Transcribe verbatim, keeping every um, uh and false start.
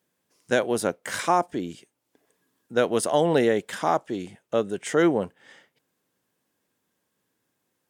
that was a copy, that was only a copy of the true one.